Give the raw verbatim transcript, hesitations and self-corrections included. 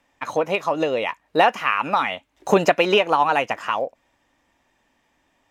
อนาคตให้เขาเลยอ่ะแล้วถามหน่อยคุณจะไปเรียกร้องอะไรจากเขา